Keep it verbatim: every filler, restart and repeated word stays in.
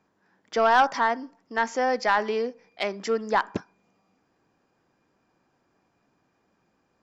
Joel Tan, Nasir Jalil and June Yap